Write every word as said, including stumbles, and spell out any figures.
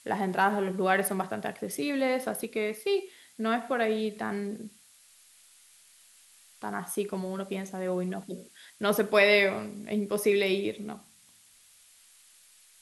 las entradas a los lugares son bastante accesibles, así que sí, no es por ahí tan, tan así como uno piensa de, uy, no, no se puede, o es imposible ir, no.